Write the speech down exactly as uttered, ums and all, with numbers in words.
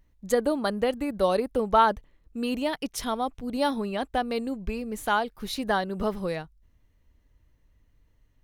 ਜਦੋਂ ਮੰਦਰ ਦੇ ਦੌਰੇ ਤੋਂ ਬਾਅਦ ਮੇਰੀਆਂ ਇੱਛਾਵਾਂ ਪੂਰੀਆਂ ਹੋਈਆਂ ਤਾਂ ਮੈਨੂੰ ਬੇਮਿਸਾਲ ਖ਼ੁਸ਼ੀ ਦਾ ਅਨੁਭਵ ਹੋਇਆ।